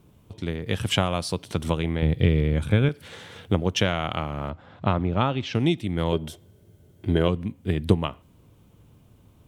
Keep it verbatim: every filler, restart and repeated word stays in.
לאיך אפשר לעשות את הדברים אחרת, למרות שהאמירה הראשונית היא מאוד מאוד דומה.